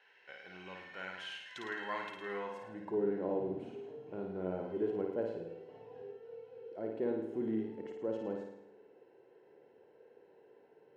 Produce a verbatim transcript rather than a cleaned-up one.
in a lot of bands, touring around the world, recording albums, and uh, it is my passion. I can't fully express myself.